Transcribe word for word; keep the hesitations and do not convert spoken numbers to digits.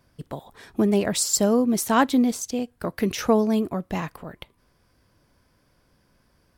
people when they are so misogynistic or controlling or backward.